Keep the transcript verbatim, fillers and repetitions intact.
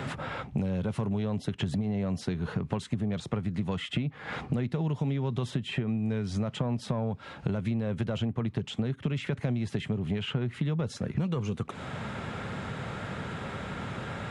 ruchów reformujących czy zmieniających polski wymiar sprawiedliwości. No i to uruchomiło dosyć znaczącą lawinę wydarzeń politycznych, której świadkami jesteśmy również w chwili obecnej. No dobrze, to...